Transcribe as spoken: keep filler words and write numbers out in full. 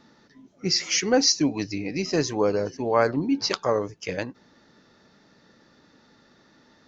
Issekcem-as tugdi, di tazwara tuɣal mi tt-iqreb kan.